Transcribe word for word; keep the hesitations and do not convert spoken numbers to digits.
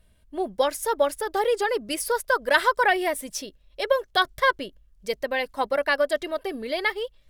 ମୁଁ ବର୍ଷ ବର୍ଷ ଧରି ଜଣେ ବିଶ୍ୱସ୍ତ ଗ୍ରାହକ ରହିଆସିଛି, ଏବଂ ତଥାପି, ଯେତେବେଳେ ଖବରକାଗଜଟି ମୋତେ ମିଳେନାହିଁ